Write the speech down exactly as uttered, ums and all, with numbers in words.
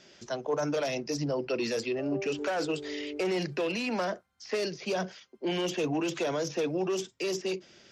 Están cobrando a la gente sin autorización en muchos casos. En el Tolima, Celsia, unos seguros que llaman seguros S